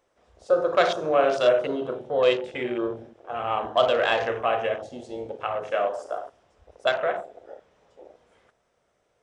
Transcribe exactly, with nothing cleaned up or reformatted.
So the question was, uh, can you deploy to um, other Azure projects using the PowerShell stuff? Is that correct?